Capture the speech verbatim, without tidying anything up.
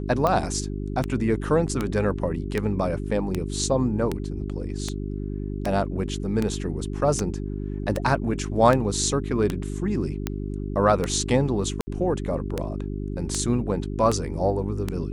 At last, after the occurrence of a dinner party given by a family of some note in the place, and at which the minister was present, and at which wine was circulated freely, a rather scandalous report got abroad, and soon went buzzing all over the village.